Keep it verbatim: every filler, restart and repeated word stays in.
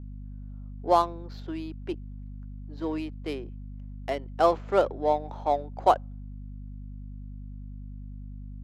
Wang Sui Pick, Zoe Tay, and Alfred Wong Hong Kwok.